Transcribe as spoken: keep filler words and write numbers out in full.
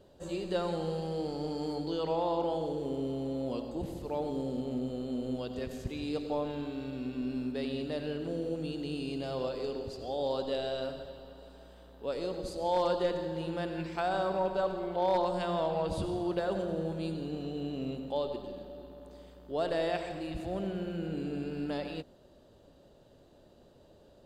مسجدا ضرارا وكفرا وتفريقا بين المؤمنين وإرصادا وإرصادا لمن حارب الله ورسوله من قبل وليحلفن إن